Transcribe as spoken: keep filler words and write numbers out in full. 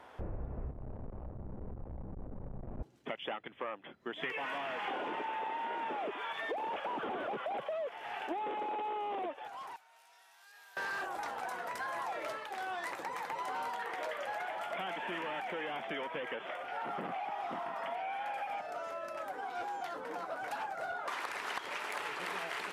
Touchdown confirmed. We're safe on Mars. Time to see where our curiosity will take us.